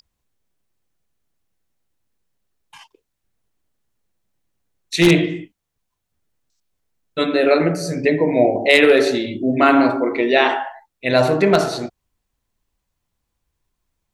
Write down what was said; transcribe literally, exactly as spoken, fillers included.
Sí, donde realmente se sentían como héroes y humanos, porque ya en las últimas